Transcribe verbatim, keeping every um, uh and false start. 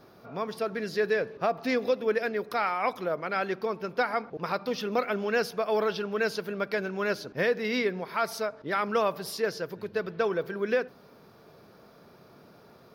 ما مش طالبين الزيادات، هابطين غدوة لأن يوقع عقلة معناها اللي كونت نتاعهم وما حطوش المرأة المناسبة أو الرجل المناسب في المكان المناسب. هذه هي المحاسة يعملوها في السياسة، في كتاب الدولة، في الولايات.